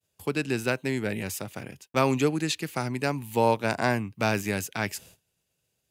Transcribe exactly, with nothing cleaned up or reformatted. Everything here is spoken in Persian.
خودت لذت نمیبری از سفرت. و اونجا بودش که فهمیدم واقعاً بعضی از عکس